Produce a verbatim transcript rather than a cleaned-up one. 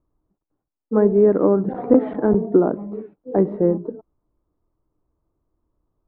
"My dear old flesh and blood," I said.